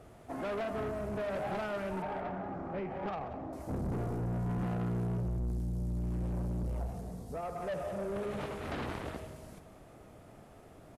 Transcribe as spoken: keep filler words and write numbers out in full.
The Reverend Clarence H. Scott. God bless you.